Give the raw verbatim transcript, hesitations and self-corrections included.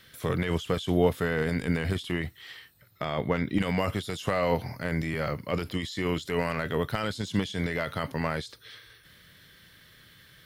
for naval special warfare in, in their history. Uh, when, you know, Marcus Luttrell and the uh, other three SEALs, they were on like a reconnaissance mission. They got compromised.